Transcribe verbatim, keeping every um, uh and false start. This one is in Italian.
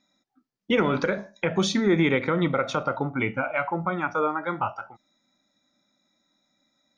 Inoltre, è possibile dire che ogni bracciata completa è accompagnata da una gambata completa.